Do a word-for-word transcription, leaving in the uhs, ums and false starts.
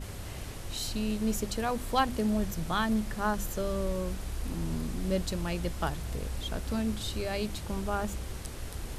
și ni se cereau foarte mulți bani ca să mergem mai departe. Și atunci aici cumva